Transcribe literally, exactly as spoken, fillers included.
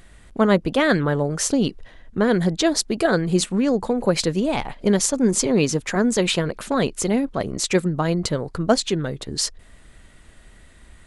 When I began my long sleep, man had just begun his real conquest of the air in a sudden series of transoceanic flights in airplanes driven by internal combustion motors.